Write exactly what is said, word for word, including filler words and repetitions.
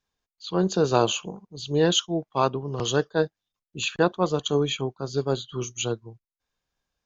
Słońce zaszło, zmierzch padł na rzekę i światła zaczęły się ukazywać wzdłuż brzegu.